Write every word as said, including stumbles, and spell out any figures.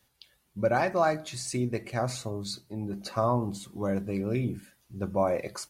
"But I'd like to see the castles in the towns where they live," the boy explained.